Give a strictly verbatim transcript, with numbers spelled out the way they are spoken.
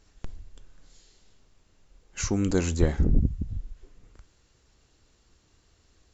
шум дождя